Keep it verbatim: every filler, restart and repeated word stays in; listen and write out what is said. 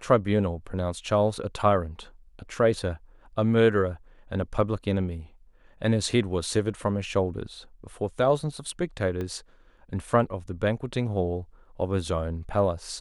tribunal pronounced Charles a tyrant, a traitor, a murderer, and a public enemy, and his head was severed from his shoulders before thousands of spectators in front of the banqueting hall of his own palace.